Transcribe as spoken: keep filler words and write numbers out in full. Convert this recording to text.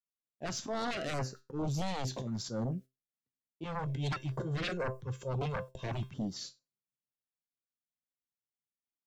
As far as O Z is concerned, it will be the equivalent of performing a party piece.